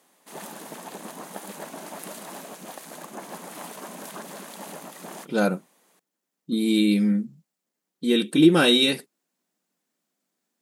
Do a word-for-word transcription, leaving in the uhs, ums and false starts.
Claro. Y, y el clima ahí es